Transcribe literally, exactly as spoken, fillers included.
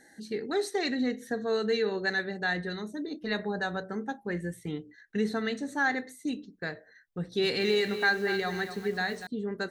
Eu gostei do jeito que você falou do yoga, na verdade. Eu não sabia que ele abordava tanta coisa assim, principalmente essa área psíquica, porque ele, no caso, ele é uma atividade que junta